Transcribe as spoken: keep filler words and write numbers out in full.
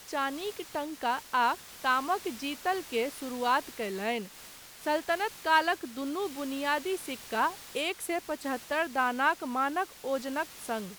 चानीक टङ्का आ तामक जीतल के शुरुआत कयलनि। सल्तनत कालक दुनू बुनियादी सिक्का एक सए पचहत्तर दानाक मानक ओजनक सङ्ग।